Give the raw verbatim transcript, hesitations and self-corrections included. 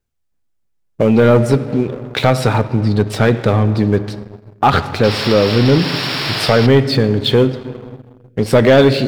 Und in der siebten Klasse hatten die eine Zeit, da haben die mit Achtklässlerinnen, mit zwei Mädchen gechillt. Ich sag ehrlich,